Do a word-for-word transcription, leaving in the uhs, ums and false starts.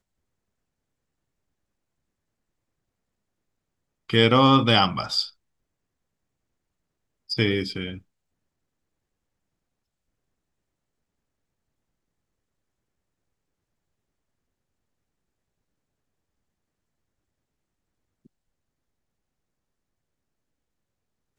Quiero de ambas. Sí, sí.